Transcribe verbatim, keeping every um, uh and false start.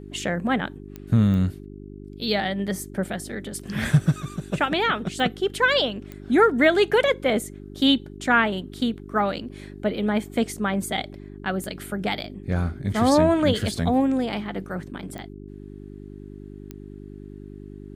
Sure, why not? Hmm. Yeah, and this professor just shot me down. She's like, keep trying. You're really good at this. Keep trying. Keep growing. But in my fixed mindset, I was like, forget it. Yeah, interesting. If only, interesting. If only I had a growth mindset.